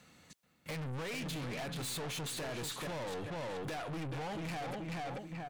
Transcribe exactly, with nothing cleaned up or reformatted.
and raging at the social status quo that we won't have, have